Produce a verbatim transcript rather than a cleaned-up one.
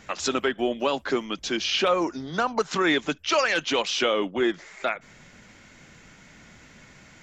And a big warm welcome to show number three of the Jolly O Josh show with that